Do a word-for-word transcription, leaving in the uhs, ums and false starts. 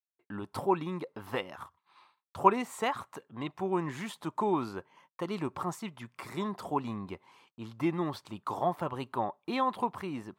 le trolling vert. Troller, certes, mais pour une juste cause. Tel est le principe du green trolling. Il dénonce les grands fabricants et entreprises